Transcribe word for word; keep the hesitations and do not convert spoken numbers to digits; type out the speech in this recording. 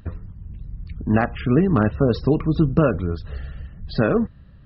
Naturally, my first thought was of burglars. So,